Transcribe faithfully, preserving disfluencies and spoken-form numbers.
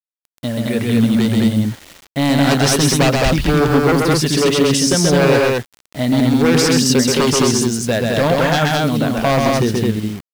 and a good human being. And I just think about people who go through situations similar and even worse in certain cases that don't have, you know, that positivity.